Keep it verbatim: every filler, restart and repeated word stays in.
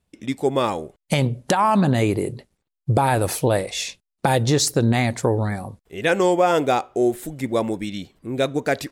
likomao, and dominated by the flesh, by just the natural realm. Era n'obanga ofugibwa mubiri nga gwe kati